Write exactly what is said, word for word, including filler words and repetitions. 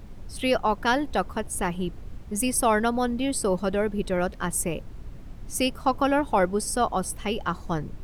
শ্ৰী অকাল তখত চাহিব, যি স্বৰ্ণ মন্দিৰ চৌহদৰ ভিতৰত আছে, শিখসকলৰ সৰ্বোচ্চ অস্থায়ী আসন।